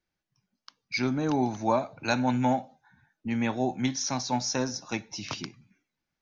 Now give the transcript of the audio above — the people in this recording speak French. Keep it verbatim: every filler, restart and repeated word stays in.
Je mets aux voix l'amendement numéro mille cinq cent seize rectifié.